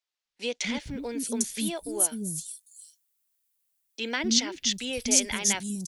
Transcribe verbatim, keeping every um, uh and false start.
Wir treffen uns um vier Uhr. Die Mannschaft spielte in einer